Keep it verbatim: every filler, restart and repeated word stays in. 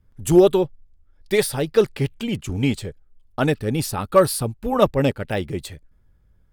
જુઓ તો, તે સાયકલ કેટલી જૂની છે અને તેની સાંકળ સંપૂર્ણપણે કટાઈ ગઈ છે.